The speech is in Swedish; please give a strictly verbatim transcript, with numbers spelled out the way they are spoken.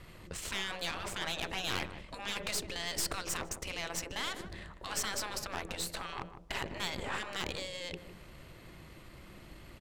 fan, jag har fan inga pengar. Och Marcus blir skuldsatt till hela sitt liv. Och sen så måste Marcus ta, nej, hamna i